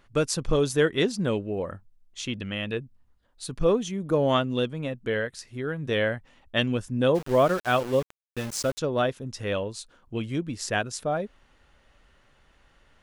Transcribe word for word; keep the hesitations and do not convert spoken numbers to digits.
"But suppose there is no war," she demanded. "Suppose you go on living at barracks here and there, and with no broader outlook than such a life entails, will you be satisfied?"